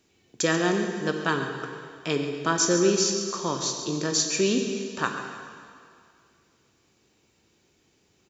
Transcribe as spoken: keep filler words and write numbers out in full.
Jalan Leban, and Pasir Ris Coast Industry Park.